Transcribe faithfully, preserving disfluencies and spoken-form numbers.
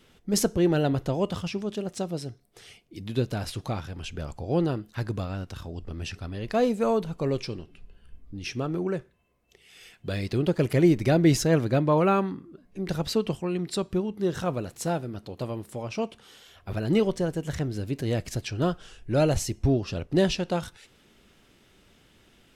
מספרים על המטרות החשובות של הצו הזה. עידוד התעסוקה אחרי משבר הקורונה, הגברת התחרות במשק האמריקאי ועוד הקלות שונות. נשמע מעולה. בעיתונות הכלכלית, גם בישראל וגם בעולם, אם תחפשו תוכלו למצוא פירוט נרחב על הצו ומטרותיו המפורשות, אבל אני רוצה לתת לכם זווית ראייה קצת שונה, לא על הסיפור שעל פני השטח,